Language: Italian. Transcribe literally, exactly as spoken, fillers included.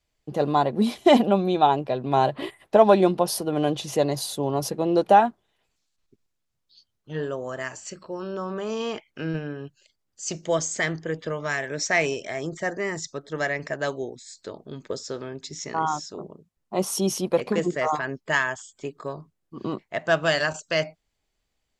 al mare qui non mi manca il mare, però voglio un posto dove non ci sia nessuno. Secondo te? Allora, secondo me, mm, si può sempre trovare, lo sai, eh, in Sardegna si può trovare anche ad agosto un posto dove non ci sia Esatto. nessuno. Eh sì, sì, E perché questo è fantastico. mm, E poi poi l'aspetto.